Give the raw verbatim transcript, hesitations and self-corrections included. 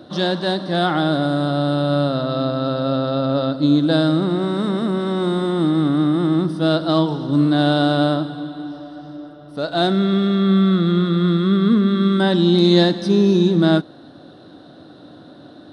وجدك عائلا فأغنى فأما اليتيم